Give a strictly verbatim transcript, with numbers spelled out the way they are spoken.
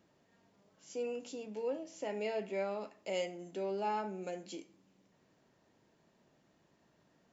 Sim Kee Boon Samuel Dyer and Dollah Majid